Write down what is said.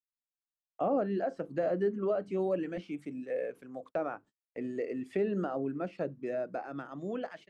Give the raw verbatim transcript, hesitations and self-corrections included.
اه للاسف ده ده دلوقتي هو اللي ماشي في ال- في المجتمع. ال- الفيلم او المشهد بقى بقى معمول عشان